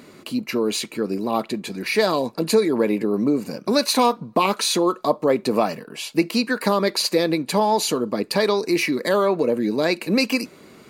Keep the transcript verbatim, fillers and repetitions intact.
Keep drawers securely locked into their shell until you're ready to remove them. And let's talk box sort upright dividers. They keep your comics standing tall, sorted by title, issue, era, whatever you like, and make it